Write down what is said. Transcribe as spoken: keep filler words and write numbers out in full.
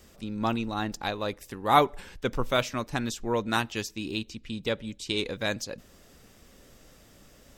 the money lines I like throughout the professional tennis world, not just the A T P W T A events.